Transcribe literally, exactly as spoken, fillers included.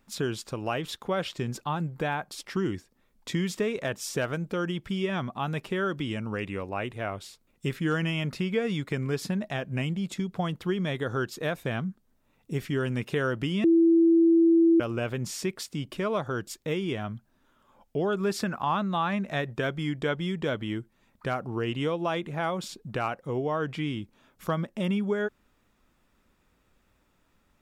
answers to life's questions on That's Truth, Tuesday at seven thirty p.m. on the Caribbean Radio Lighthouse. If you're in Antigua, you can listen at ninety-two point three megahertz F M. If you're in the Caribbean, eleven sixty kilohertz A M, or listen online at w w w dot radio lighthouse dot org from anywhere.